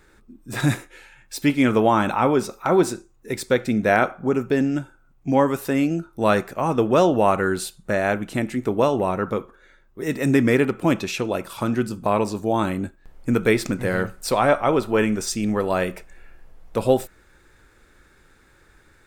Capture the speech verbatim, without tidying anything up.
speaking of the wine, I was I was expecting that would have been more of a thing. Like, oh, the well water's bad. We can't drink the well water. But it, and they made it a point to show like hundreds of bottles of wine in the basement there. Mm-hmm. So I, I was waiting the scene where like the whole